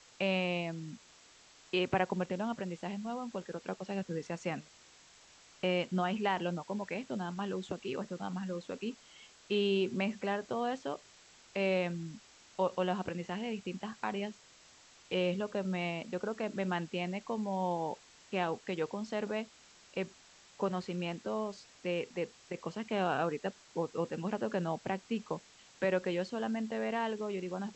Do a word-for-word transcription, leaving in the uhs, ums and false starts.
em, eh, para convertirlo en aprendizaje nuevo en cualquier otra cosa que estuviese haciendo. Eh, no aislarlo, no como que esto nada más lo uso aquí o esto nada más lo uso aquí. Y mezclar todo eso em, o, o los aprendizajes de distintas áreas es lo que me, yo creo que me mantiene como que, au- que yo conserve eh, conocimientos de, de- de cosas que ahorita o, o tengo un rato que no practico, pero que yo solamente ver algo, yo digo, no,